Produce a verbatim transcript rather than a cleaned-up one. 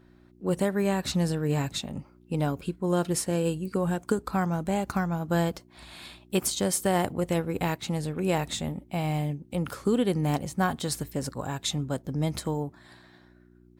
with every action is a reaction. You know, people love to say you go have good karma, bad karma, but it's just that with every action is a reaction. And included in that is not just the physical action, but the mental